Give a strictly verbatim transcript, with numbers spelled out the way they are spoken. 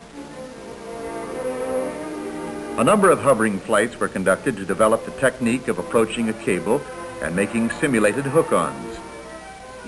A number of hovering flights were conducted to develop the technique of approaching a cable and making simulated hook-ons.